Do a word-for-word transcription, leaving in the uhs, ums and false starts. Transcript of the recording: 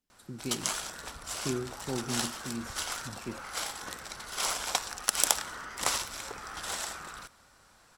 to be still holding the keys and shift.